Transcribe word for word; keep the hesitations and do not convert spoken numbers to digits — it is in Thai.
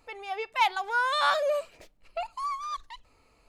เป็นเมียพี่เป็ดแล้วมึง